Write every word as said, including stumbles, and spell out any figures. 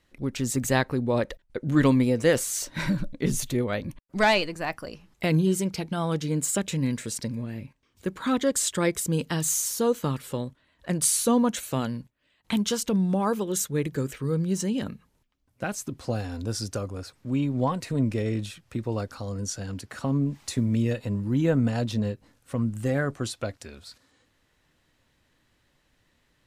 which is exactly what Riddle Me a This is doing. Right, exactly. And using technology in such an interesting way. The project strikes me as so thoughtful and so much fun and just a marvelous way to go through a museum. That's the plan. This is Douglas. We want to engage people like Colin and Sam to come to Mia and reimagine it from their perspectives.